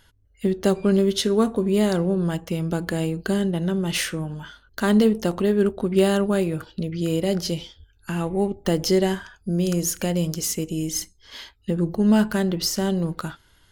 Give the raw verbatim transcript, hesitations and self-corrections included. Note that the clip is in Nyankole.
Ebitakuri nibikira kubyarwa omu matemba ga Uganda n'amashuuma kandi ebitakuri ebirikubyarwayo nibyera gye ahabw'obutagira maizi garengeseriize nibiguma kandi bisaanuuka.